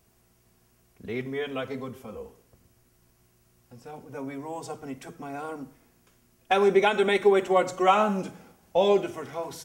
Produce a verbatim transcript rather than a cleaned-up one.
Lead me in like a good fellow. And so, then we rose up and he took my arm and we began to make our way towards Grand Alderford House.